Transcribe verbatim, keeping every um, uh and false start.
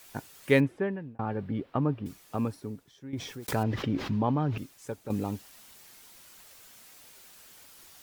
ꯀꯦꯟꯁꯔꯅ ꯅꯥꯔꯕꯤ ꯑꯃꯒꯤ ꯑꯃꯁꯨꯡ ꯁ꯭ꯔꯤ ꯁ꯭ꯔꯤꯀꯥꯟꯊꯀꯤ ꯃꯃꯥꯒꯤ ꯁꯛꯇꯝ ꯂꯥꯡ